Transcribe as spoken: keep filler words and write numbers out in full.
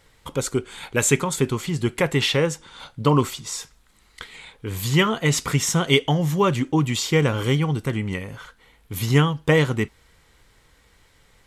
parce que la séquence fait office de catéchèse dans l'office. Viens, Esprit Saint, et envoie du haut du ciel un rayon de ta lumière. Viens, Père des